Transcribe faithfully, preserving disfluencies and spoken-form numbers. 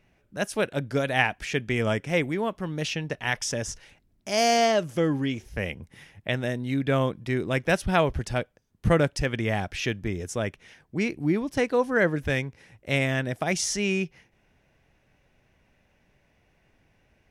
That's what a good app should be like. Hey, we want permission to access everything. And then you don't do, like, that's how a produ- productivity app should be. It's like, we, we will take over everything. And if I see